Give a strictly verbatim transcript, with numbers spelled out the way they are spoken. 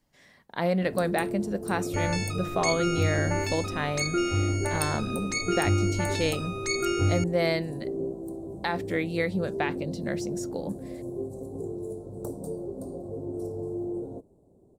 I ended up going back into the classroom the following year, full-time, um, back to teaching. And then after a year, he went back into nursing school.